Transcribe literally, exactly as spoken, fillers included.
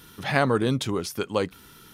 hammered into us that, like,